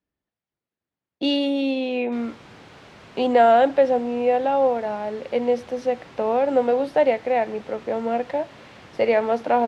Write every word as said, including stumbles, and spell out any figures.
Y, y nada, empezar mi vida laboral en este sector. No me gustaría crear mi propia marca, sería más trabajar